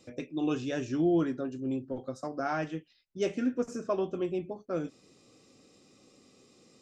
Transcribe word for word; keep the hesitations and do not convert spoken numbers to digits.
A tecnologia ajuda, então diminui um pouco a saudade. E aquilo que você falou também que é importante.